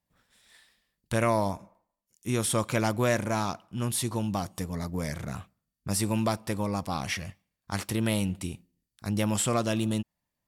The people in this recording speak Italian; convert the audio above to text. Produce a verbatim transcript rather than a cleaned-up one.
Però io so che la guerra non si combatte con la guerra, ma si combatte con la pace, altrimenti andiamo solo ad alimentare